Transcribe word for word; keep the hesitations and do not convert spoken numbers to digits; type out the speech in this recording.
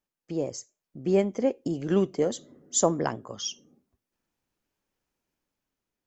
pies, vientre y glúteos son blancos.